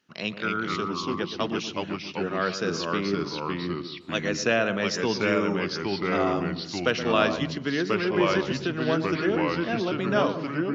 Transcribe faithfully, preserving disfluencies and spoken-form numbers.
Anchor, so it'll still get published through an R S S feed. Like I said, I may still do um, specialized YouTube videos. If anybody's interested in ones to do, yeah, let me know.